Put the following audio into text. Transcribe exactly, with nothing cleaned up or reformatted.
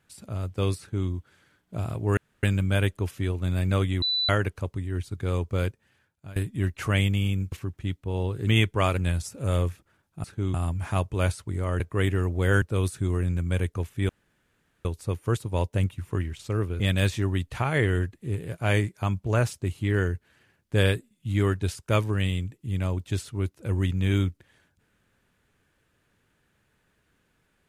uh, those who uh, were in the medical field. And I know you retired a couple years ago, but uh, your training for people, to me, it brought awareness of uh, who, um, how blessed we are, a greater aware those who are in the medical field. So first of all, thank you for your service. And as you're retired, I, I'm blessed to hear that you're discovering, you know, just with a renewed